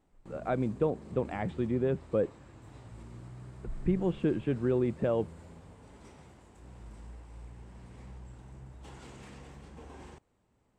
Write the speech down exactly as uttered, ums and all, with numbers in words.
I mean, don't don't actually do this, but people should should really tell.